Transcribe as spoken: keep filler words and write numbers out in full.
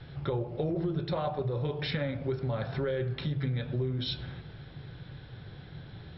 go over the top of the hook shank with my thread, keeping it loose.